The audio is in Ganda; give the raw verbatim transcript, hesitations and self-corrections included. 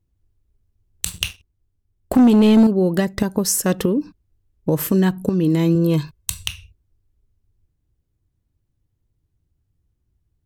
kkumi n'emu bw'ogattako ssatu ofuna kkumi na nnya.